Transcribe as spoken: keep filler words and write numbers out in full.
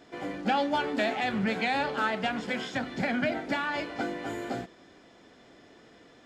No wonder every girl I dance with so every time.